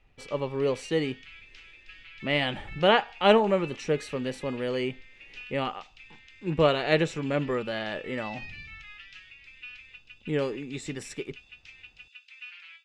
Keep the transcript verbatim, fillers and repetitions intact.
of a real city. Man, but I, I don't remember the tricks from this one, really. You know, but I, I just remember that, you know, you know, you see the skate...